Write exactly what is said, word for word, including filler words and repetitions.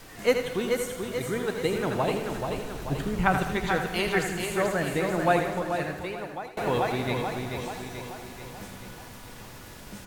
It tweets, it tweets agree with Dana White. Dana White. The tweet has a picture of Anderson Silva and Dana White, and a Dana White quote leading.